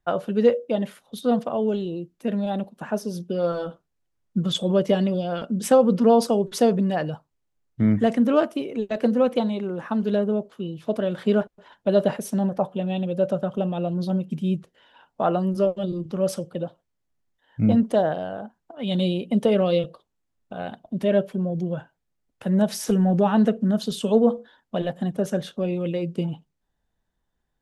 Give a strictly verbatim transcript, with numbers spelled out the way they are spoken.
أو في البداية يعني في- خصوصا في أول ترم يعني كنت حاسس ب- بصعوبات يعني بسبب الدراسة وبسبب النقلة. مم. لكن دلوقتي لكن دلوقتي يعني الحمد لله دوك في الفترة الأخيرة بدأت أحس إن أنا أتأقلم يعني بدأت أتأقلم على النظام الجديد وعلى نظام الدراسة وكده. مم. أنت يعني أنت إيه رأيك؟ آه، أنت إيه رأيك في الموضوع؟ كان نفس الموضوع عندك بنفس الصعوبة ولا كانت أسهل شوية ولا إيه الدنيا؟